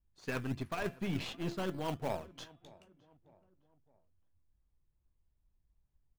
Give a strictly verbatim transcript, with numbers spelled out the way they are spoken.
seventy-five fish inside one pot.